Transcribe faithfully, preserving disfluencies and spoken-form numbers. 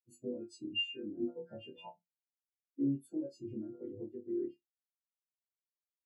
出了寝室门口开始跑，因为出了寝室门口以后就会有